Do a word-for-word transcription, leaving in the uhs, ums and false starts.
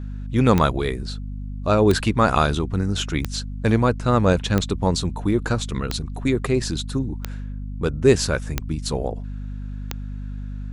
You know my ways. I always keep my eyes open in the streets, and in my time I have chanced upon some queer customers and queer cases too, but this I think beats all.